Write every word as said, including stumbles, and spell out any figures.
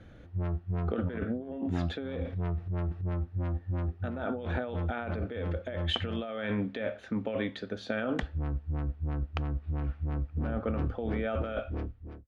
got a bit of warmth to it, and that will help add a bit of extra low end depth and body to the sound. Now I'm going to pull the other